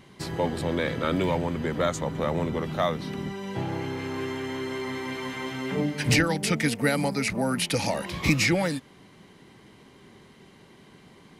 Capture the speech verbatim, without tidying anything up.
Focus on that, and I knew I wanted to be a basketball player. I wanted to go to college. Gerald took his grandmother's words to heart. He joined